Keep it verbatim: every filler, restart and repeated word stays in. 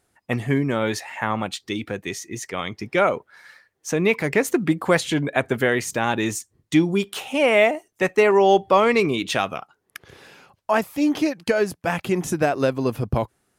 And who knows how much deeper this is going to go. So, Nick, I guess the big question at the very start is, do we care that they're all boning each other? I think it goes back into that level of hypocrisy